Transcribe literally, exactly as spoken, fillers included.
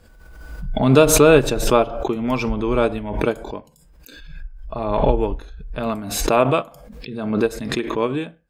Onda sljedeća stvar koju možemo da uradimo preko a, ovog Element taba, idemo desni klik ovdje